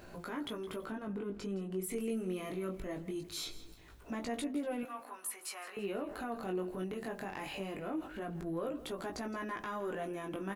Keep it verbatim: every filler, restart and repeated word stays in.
Oka to mtokano biro ting'e gi siling mia ariyo prabich. Matatu biro ringo kuom seche ariyo ka okalo kuonde kaka Ahero, Rabuor to kata mana aora Nyando